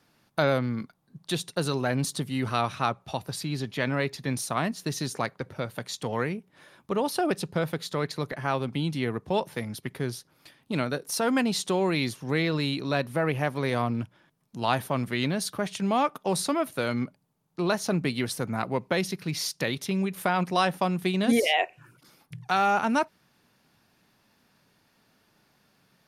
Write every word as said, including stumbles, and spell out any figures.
um, just as a lens to view how hypotheses are generated in science, this is like the perfect story. But also it's a perfect story to look at how the media report things, because, you know, that so many stories really led very heavily on life on Venus, question mark, or some of them, less ambiguous than that, were basically stating we'd found life on Venus. Yeah. Uh, and that